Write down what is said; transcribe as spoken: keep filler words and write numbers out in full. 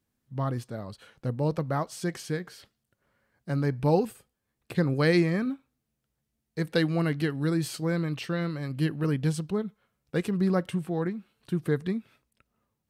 body styles. They're both about six six, and they both can weigh in. If they want to get really slim and trim and get really disciplined, they can be like two forty, two fifty,